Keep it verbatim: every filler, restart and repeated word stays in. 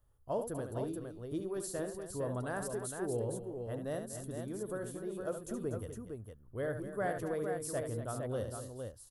Ultimately, he was sent to a monastic school and thence to the University of Tübingen, where he graduated second on the list.